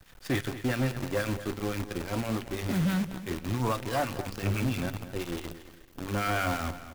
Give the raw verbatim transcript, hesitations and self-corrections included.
Sí, efectivamente, ya nosotros entregamos lo que es, uh-huh. el nudo vaquedano, como se denomina, eh, una